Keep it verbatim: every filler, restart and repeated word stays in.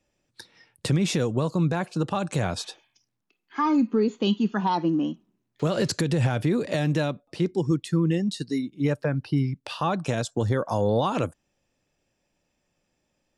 Tamisha, welcome back to the podcast. Hi, Bruce. Thank you for having me. Well, it's good to have you. And uh, people who tune into the E F M P podcast will hear a lot of